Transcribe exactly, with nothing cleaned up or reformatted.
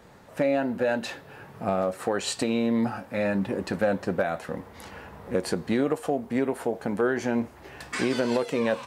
fan vent uh, for steam and to vent the bathroom. It's a beautiful, beautiful conversion. Even looking at